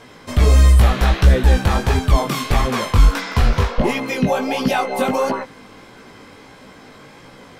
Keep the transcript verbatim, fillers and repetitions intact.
Even when me out the road.